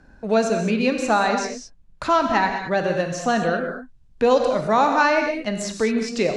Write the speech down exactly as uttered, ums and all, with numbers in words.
was of medium size, compact rather than slender, built of rawhide and spring steel.